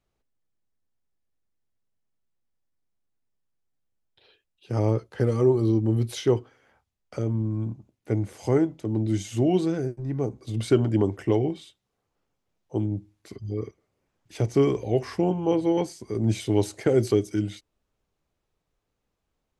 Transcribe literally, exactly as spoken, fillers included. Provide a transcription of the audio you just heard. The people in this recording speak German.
Ja, keine Ahnung, also man wird sich auch, ähm, wenn ein Freund, wenn man sich so sehr in jemand, also du bist ja mit jemandem close und äh, ich hatte auch schon mal sowas, äh, nicht sowas, gar nicht so als ähnlich.